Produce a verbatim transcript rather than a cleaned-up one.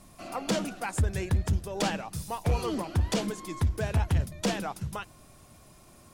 I'm really fascinating to the letter. My all-around performance gets better and better. My